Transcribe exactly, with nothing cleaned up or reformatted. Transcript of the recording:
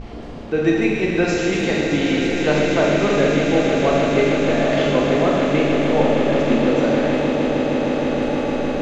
The knitting industry can be justified because there are people who want to make a dash, or they want to make a call as knitting.